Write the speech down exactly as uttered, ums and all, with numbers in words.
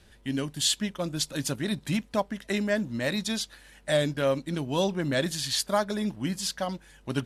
you know, to speak on this. It's a very deep topic, amen, marriages. And um, in a world where marriages is struggling, we just come with a